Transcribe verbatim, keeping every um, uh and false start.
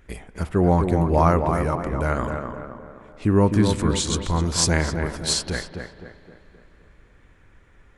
After walking wildly up and down, he wrote these verses upon the sand with his stick.